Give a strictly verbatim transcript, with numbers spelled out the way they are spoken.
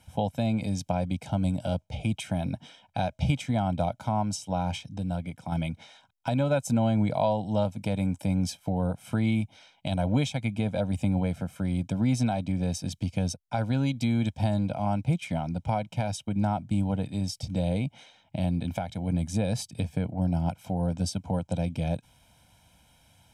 full thing is by becoming a patron at patreon.com slash the nugget climbing. I know that's annoying. We all love getting things for free, and I wish I could give everything away for free. The reason I do this is because I really do depend on Patreon. The podcast would not be what it is today, and in fact, it wouldn't exist if it were not for the support that I get.